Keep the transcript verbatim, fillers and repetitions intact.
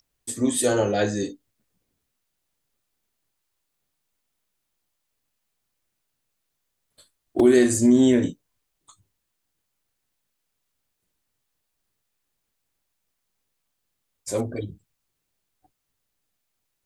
فلوس يعني ولا عايز ايه؟ قول يا زميلي. سام كريم.